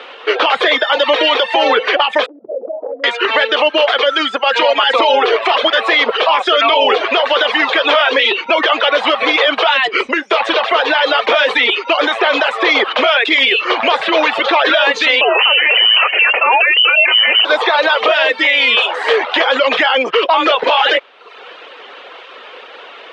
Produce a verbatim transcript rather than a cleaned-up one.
Can't say that I never born the fool. Afro red never won't ever lose if I draw my tool. Fuck with the team, Arsenal. Not one of you can hurt me. No young gunners with heat in bands. Moved up to the front line like Percy. Don't understand that's T, murky. Must feel if you can't learn G. The sky like birdies. Get along gang, I'm not part of the